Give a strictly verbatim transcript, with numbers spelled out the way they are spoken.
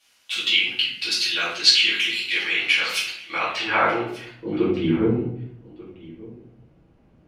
Zudem gibt es die Landeskirchliche Gemeinschaft Martinhagen und Umgebung.